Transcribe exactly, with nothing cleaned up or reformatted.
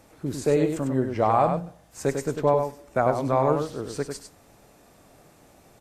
who saved from your job six to twelve thousand dollars or six